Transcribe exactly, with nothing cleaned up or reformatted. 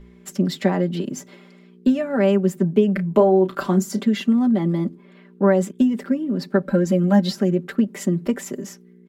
strategies. E R A was the big, bold constitutional amendment, whereas Edith Green was proposing legislative tweaks and fixes.